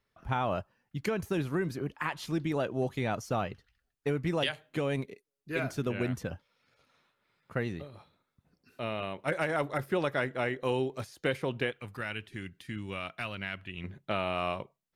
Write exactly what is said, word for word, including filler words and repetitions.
power, you go into those rooms, it would actually be like walking outside. It would be like yeah. going yeah. into the yeah. winter. Crazy. Uh, uh, I, I I feel like I, I owe a special debt of gratitude to uh, Alan Abdeen. Uh,